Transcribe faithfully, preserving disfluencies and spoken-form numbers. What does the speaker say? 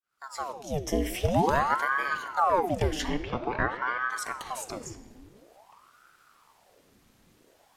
Absolvierte filigrane immer wieder Schallplatten das Orchesters.